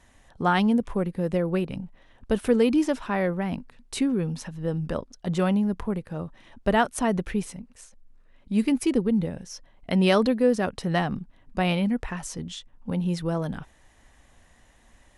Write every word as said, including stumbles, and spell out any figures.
Lying in the portico they're waiting, but for ladies of higher rank, two rooms have been built adjoining the portico, but outside the precincts. You can see the windows, and the elder goes out to them by an inner passage when he's well enough.